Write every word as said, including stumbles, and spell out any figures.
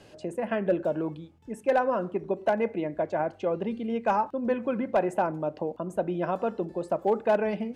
अच्छे से हैंडल कर लोगी। इसके अलावा अंकित गुप्ता ने प्रियंका चाहर चौधरी के लिए कहा, तुम बिल्कुल भी परेशान मत हो, हम सभी यहाँ पर तुमको सपोर्ट कर रहे हैं।